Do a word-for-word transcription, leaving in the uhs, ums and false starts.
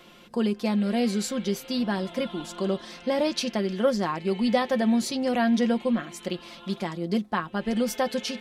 che hanno reso suggestiva Al crepuscolo la recita del Rosario guidata da Monsignor Angelo Comastri, vicario del Papa per lo Stato cittadino.